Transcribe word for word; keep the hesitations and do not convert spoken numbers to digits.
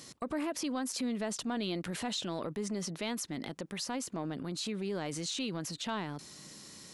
Or perhaps he wants to invest money in professional or business advancement at the precise moment when she realizes she wants a child.